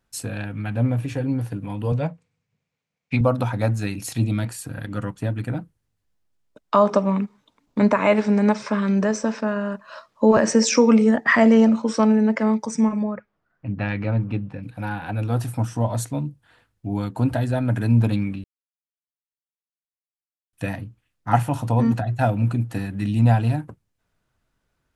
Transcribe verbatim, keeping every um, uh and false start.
بس آه، ما دام ما فيش علم في الموضوع ده، في برضه حاجات زي ال ثري دي ماكس، آه، جربتيها قبل كده؟ اه طبعا. ما انت عارف ان انا في هندسة، فهو اساس شغلي حاليا، خصوصا ان انا كمان قسم عمارة. ده جامد جدا. انا انا دلوقتي في مشروع اصلا، وكنت عايز اعمل ريندرنج بتاعي. عارفه الخطوات مم. بتاعتها او ممكن تدليني عليها؟